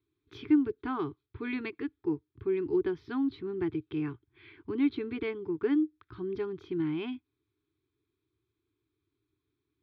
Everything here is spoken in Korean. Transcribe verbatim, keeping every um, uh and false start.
지금부터 볼륨의 끝곡 볼륨 오더송 주문받을게요. 오늘 준비된 곡은 검정치마의